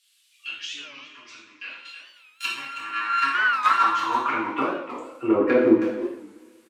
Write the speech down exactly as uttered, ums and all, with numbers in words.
Acció de responsabilitat. Qualsevol cremotot en el cas d'un